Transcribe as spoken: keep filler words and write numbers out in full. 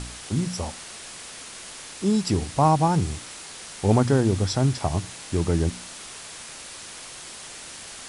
很早。一九八八年，我们这儿有个山场，有个人